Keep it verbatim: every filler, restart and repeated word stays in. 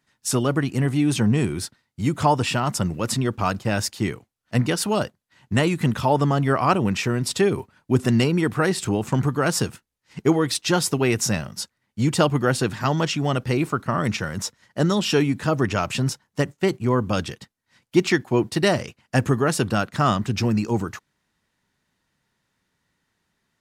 Celebrity interviews or news, you call the shots on what's in your podcast queue. And guess what? Now you can call them on your auto insurance too with the Name Your Price tool from Progressive. It works just the way it sounds. You tell Progressive how much you want to pay for car insurance, and they'll show you coverage options that fit your budget. Get your quote today at progressive dot com to join the over